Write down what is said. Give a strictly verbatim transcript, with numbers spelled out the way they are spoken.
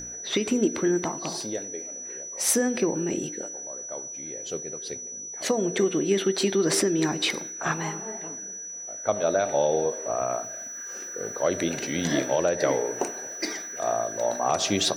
誰聽你僕人的禱告？施恩俾我哋每一個，施恩給我們每一個。奉我哋救主耶穌基督聖名，奉救主耶穌基督的聖名而求，阿們。今日咧，我誒、呃、改變主意，我咧就誒、呃、羅馬書十